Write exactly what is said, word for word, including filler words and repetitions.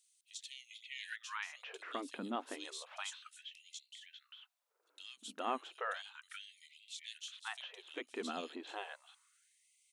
Rage had shrunk to nothing in the face of his presence. The dark spirit had snatched his victim out of his hands.